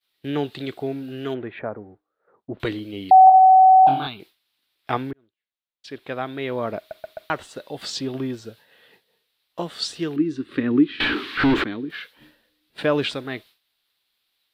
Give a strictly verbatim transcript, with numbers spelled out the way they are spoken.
não tinha como não deixar o, o Palhinha ir. Também, há momentos, cerca de há meia hora, a Barça oficializa, oficializa Félix, João Félix, Félix também